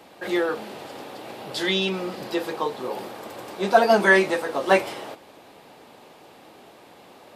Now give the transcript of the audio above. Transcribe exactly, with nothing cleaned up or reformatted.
Your dream difficult role. Yung talagang very difficult. Like,